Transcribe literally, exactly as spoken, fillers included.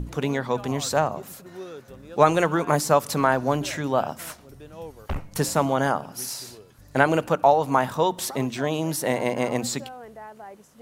putting your hope in yourself. Well, I'm going to root myself to my one true love, to someone else. And I'm going to put all of my hopes and dreams and, and, and security